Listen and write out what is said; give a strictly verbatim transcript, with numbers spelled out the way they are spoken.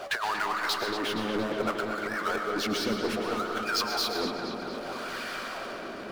Talent or explanation, and as you said before, is also